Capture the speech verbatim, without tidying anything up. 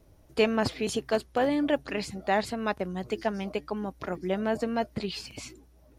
Temas físicos pueden representarse matemáticamente como problemas de matrices.